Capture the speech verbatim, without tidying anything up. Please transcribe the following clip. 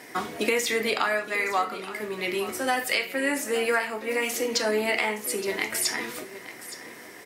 You guys really are a very welcoming community. So that's it for this video. I hope you guys enjoy it and see you next time.